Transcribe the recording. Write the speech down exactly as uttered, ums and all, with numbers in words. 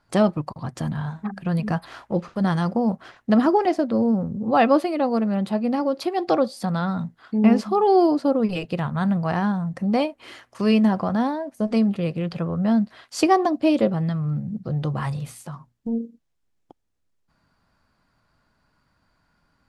잡아볼 것 같잖아. 그러니까 오픈 안 하고, 그다음에 학원에서도 뭐 알바생이라고 그러면 자기네 학원 체면 떨어지잖아. 음, 그래서 서로 서로 얘기를 안 하는 거야. 근데 구인하거나 선생님들 얘기를 들어보면 시간당 페이를 받는 분도 많이 있어. 음.